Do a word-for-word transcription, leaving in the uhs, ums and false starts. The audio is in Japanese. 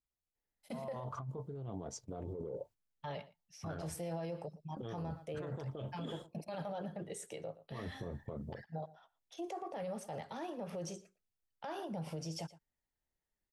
ああ、韓国ドラマですか。なるほど。はい。まあ、女はいはい。性はよくハマ、ハマうん。っているという韓国のドラマなんですけど、はいはいはいはい。あの、聞いたことありますかね。愛の不時、愛の不時着。